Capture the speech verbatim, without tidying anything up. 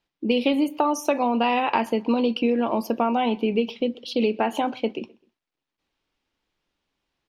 Des résistances secondaires à cette molécule ont cependant été décrites chez les patients traités.